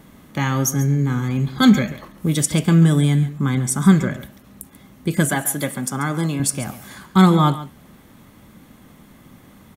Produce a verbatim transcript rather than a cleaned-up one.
thousand nine hundred. We just take a million minus one hundred because that's the difference on our linear scale. On a log